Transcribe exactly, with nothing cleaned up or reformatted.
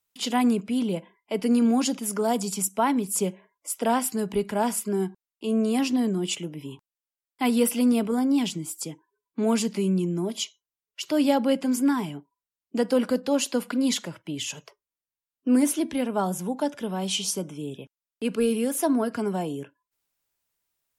Вчера не пили, это не может изгладить из памяти страстную, прекрасную и нежную ночь любви. А если не было нежности, может, и не ночь? Что я об этом знаю? Да только то, что в книжках пишут. Мысли прервал звук открывающейся двери, и появился мой конвоир.